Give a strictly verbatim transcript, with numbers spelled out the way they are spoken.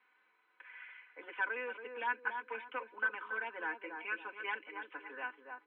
El desarrollo de este plan ha supuesto una mejora de la atención social en nuestra ciudad.